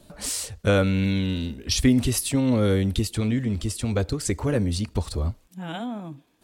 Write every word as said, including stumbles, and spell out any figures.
Euh, je fais une question, euh, une question nulle, une question bateau. C'est quoi la musique pour toi ? Ah,